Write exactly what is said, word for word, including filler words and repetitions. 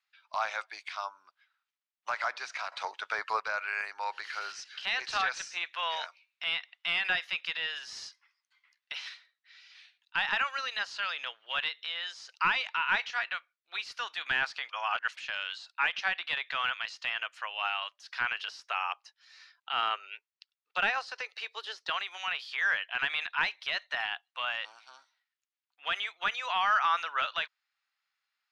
I have become, like, I just can't talk to people about it anymore because can't it's talk just, to people, yeah. and, and I think it is, I, I don't really necessarily know what it is. I, I tried to, we still do masking a lot of shows. I tried to get it going at my stand-up for a while. It's kind of just stopped. Um, but I also think people just don't even want to hear it. And I mean, I get that, but mm-hmm. when you when you are on the road, like